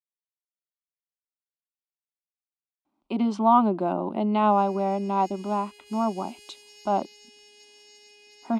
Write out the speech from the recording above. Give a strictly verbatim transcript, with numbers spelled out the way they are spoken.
It is long ago, and now I wear neither black nor white, but her